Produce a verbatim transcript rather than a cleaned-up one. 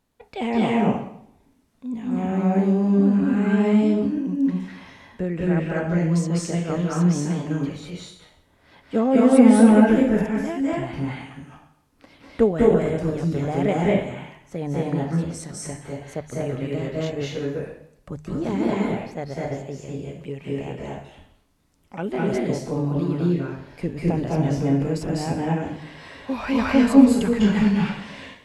Daryl. Nej. Bullrar Brabbo säkert om sig tyst. Jag har ju så många behövt. Då är det tid att lära, säger näringsministern och sätter på Bjurrebärs huvud. På tio här, säger Bjurrebär. Alldeles då på Oliva, kutande som en bussar nära. Åh, jag kom så att jag kunde.